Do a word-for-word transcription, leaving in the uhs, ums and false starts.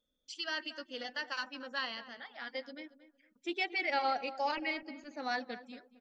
पिछली बार भी तो खेला था, काफी मजा आया था ना, याद है तुम्हें? ठीक है फिर, अ, एक और मैं तुमसे सवाल करती हूँ।